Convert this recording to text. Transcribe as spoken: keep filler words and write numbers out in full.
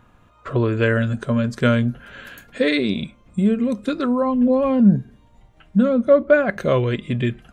Probably there in the comments going, hey, you looked at the wrong one. No, go back. Oh wait, you did.